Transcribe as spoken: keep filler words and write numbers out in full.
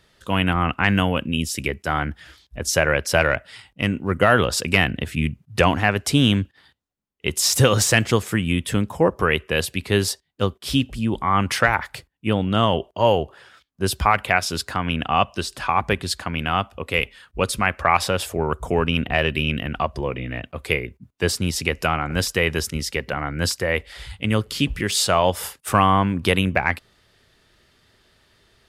going on. I know what needs to get done, et cetera, et cetera. And regardless, again, if you don't have a team, it's still essential for you to incorporate this because it'll keep you on track. You'll know, oh, this podcast is coming up. This topic is coming up. Okay, what's my process for recording, editing, and uploading it? Okay, this needs to get done on this day. This needs to get done on this day. And you'll keep yourself from getting back